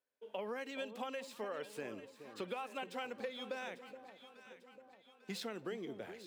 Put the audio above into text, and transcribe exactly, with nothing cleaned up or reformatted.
already been punished for our sin. So God's not trying to pay you back. He's trying to bring you back.